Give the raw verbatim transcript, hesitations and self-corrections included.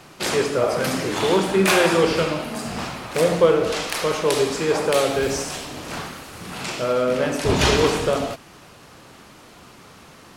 iestādes investīciju ostu izveidošanu un par pašvaldības iestādes Ventspils osta